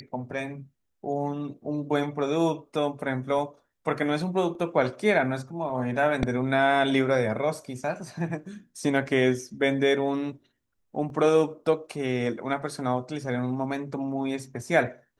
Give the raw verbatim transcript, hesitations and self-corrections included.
compren un, un buen producto, por ejemplo, porque no es un producto cualquiera, no es como ir a vender una libra de arroz quizás, sino que es vender un, un producto que una persona va a utilizar en un momento muy especial.